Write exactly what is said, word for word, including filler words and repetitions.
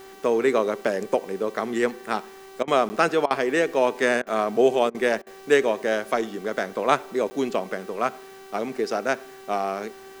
到呢個嘅病毒嚟到感染嚇。咁啊唔單止話係呢一個嘅誒武漢嘅呢一個嘅肺炎嘅病毒啦，呢個冠狀病毒啦。啊咁其實咧啊